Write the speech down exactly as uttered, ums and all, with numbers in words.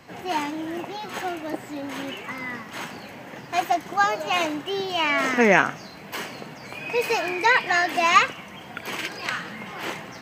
剪地哥哥是啊，其實光淨啲啊。係啊。其實唔得落嘅。